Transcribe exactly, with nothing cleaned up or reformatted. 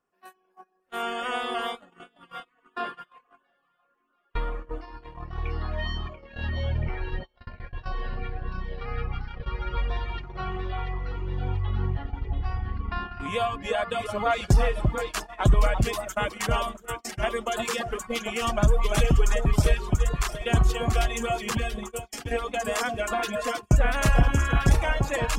We all be our dogs, so why you chase? I go admit if I be wrong. Everybody get opinion, but who go live with that decision? Damn sure got it all you let me. Still got the anger about you chop time. I can't chase